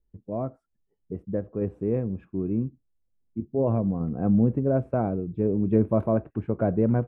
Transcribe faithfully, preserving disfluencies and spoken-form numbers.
Fox, esse deve conhecer, um escurinho. E porra, mano, é muito engraçado. O Ja- o Jamie Foxx fala que puxou cadeia, mas